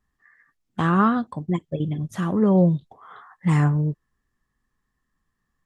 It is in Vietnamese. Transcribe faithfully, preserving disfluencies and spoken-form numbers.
Đó cũng là bị nợ xấu luôn, là